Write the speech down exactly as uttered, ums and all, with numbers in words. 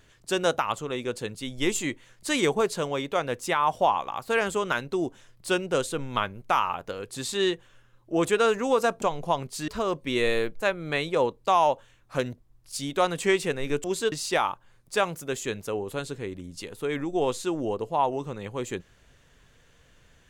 真的打出了一个成绩，也许这也会成为一段的佳话啦。虽然说难度真的是蛮大的，只是我觉得如果在状况之特别在没有到很极端的缺钱的一个都市下，这样子的选择我算是可以理解。所以如果是我的话，我可能也会选